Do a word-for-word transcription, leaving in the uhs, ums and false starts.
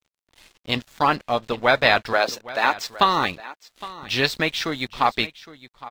in front of the web address, that's fine. Just make sure you copy